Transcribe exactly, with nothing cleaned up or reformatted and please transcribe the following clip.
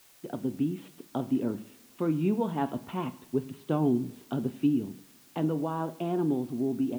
of the beasts of the earth. For you will have a pact with the stones of the field, and the wild animals will be